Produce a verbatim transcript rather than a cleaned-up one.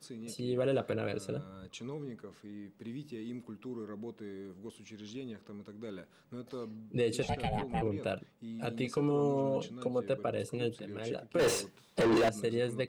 si vale la pena vérsela. De hecho, te quería preguntar, ¿a ti cómo, cómo te parece en el tema de la, pues, las series de